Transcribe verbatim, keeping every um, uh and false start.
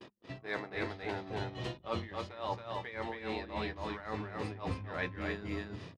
examination of yourself, family, and all your surroundings, helping your ideas.